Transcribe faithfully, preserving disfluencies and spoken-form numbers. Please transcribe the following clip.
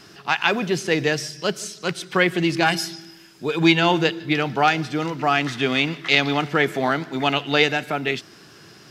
I, I would just say this. Let's let's pray for these guys. We, we know that, you know, Brian's doing what Brian's doing, and we want to pray for him. We want to lay that foundation.